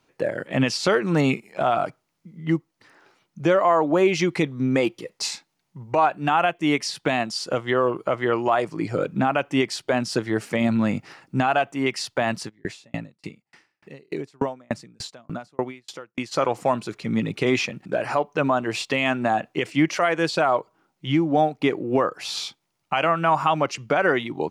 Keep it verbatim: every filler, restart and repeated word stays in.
there. And it's certainly, uh, you, there are ways you could make it, but not at the expense of your, of your livelihood, not at the expense of your family, not at the expense of your sanity. It's romancing the stone. That's where we start these subtle forms of communication that help them understand that if you try this out, you won't get worse. I don't know how much better you will